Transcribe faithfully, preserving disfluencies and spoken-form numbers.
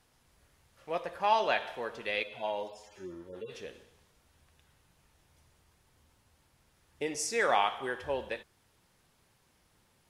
what the collect for today calls true religion. In Sirach, we're told that